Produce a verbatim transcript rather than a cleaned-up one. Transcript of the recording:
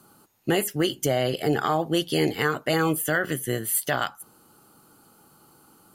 Most weekday and all weekend outbound services stopped.